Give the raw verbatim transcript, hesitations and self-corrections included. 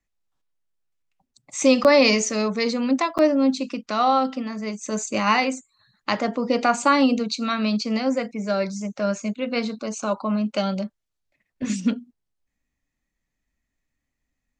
Sim, conheço. Eu vejo muita coisa no TikTok, nas redes sociais, até porque tá saindo ultimamente, né, os episódios, então eu sempre vejo o pessoal comentando.